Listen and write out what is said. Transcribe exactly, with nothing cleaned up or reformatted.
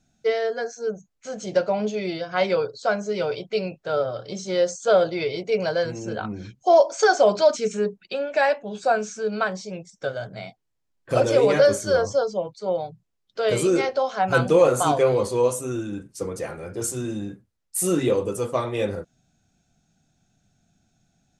些认识自己的工具，还有算是有一定的一些策略，一定的认识啊。嗯嗯，或射手座其实应该不算是慢性子的人呢、而且我可能应该不认识是哦。的射手座，对，应该可是都还蛮很多人是火爆的。跟我说是怎么讲呢？就是自由的这方面很